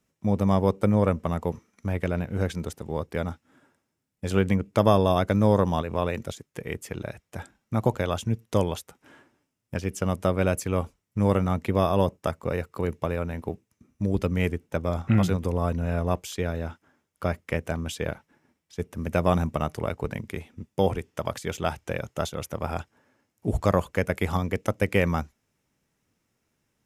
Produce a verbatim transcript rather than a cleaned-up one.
muutamaa vuotta nuorempana kuin meikäläinen yhdeksäntoistavuotiaana. Ja se oli niin kuin tavallaan aika normaali valinta sitten itselle, että no kokeillaan nyt tollasta. Ja sitten sanotaan vielä, että silloin nuorena on kiva aloittaa, kun ei ole kovin paljon niin kuin muuta mietittävää, mm. asuntolainoja ja lapsia ja kaikkea tämmöisiä. Sitten mitä vanhempana tulee kuitenkin pohdittavaksi, jos lähtee jotain sellaista vähän uhkarohkeitakin hanketta tekemään.